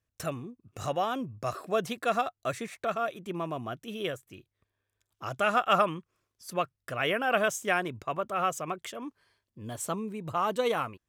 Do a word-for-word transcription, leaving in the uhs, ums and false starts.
किमर्थं भवान् बह्वधिकः अशिष्टः इति मम मतिः अस्ति, अतः अहं स्वक्रयणरहस्यानि भवतः समक्षं न संविभाजयामि।